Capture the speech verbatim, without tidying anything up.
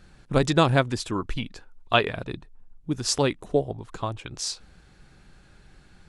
But I did not have this to repeat, I added, with a slight qualm of conscience.